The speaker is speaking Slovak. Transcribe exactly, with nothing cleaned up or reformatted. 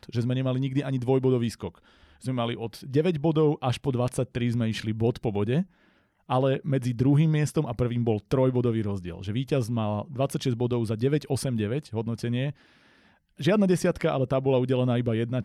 že sme nemali nikdy ani dvojbodový skok. Sme mali od deväť bodov až po dvadsaťtri sme išli bod po bode, ale medzi druhým miestom a prvým bol trojbodový rozdiel. Že víťaz mal dvadsaťšesť bodov za deväť osem deväť hodnotenie. Žiadna desiatka, ale tá bola udelená iba jedna,